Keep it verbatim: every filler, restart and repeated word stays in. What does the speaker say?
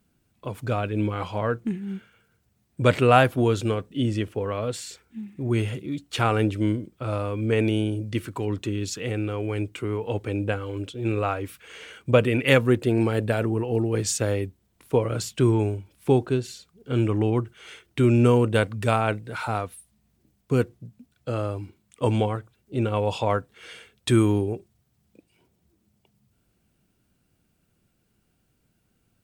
of God in my heart. Mm-hmm. But life was not easy for us. Mm-hmm. We challenged uh, many difficulties and uh, went through up and downs in life. But in everything, my dad will always say for us to focus on the Lord, to know that God have put um, a mark in our heart to